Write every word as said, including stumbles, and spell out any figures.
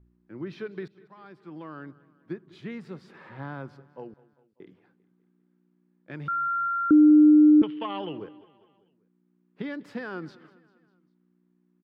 And we shouldn't be surprised to learn that Jesus has a way. And he to follow it. He intends